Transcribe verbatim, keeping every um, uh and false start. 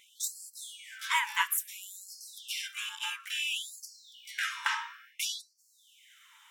And that's me.